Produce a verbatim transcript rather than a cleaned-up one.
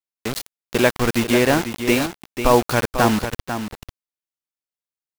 de la cordillera de Paucartambo.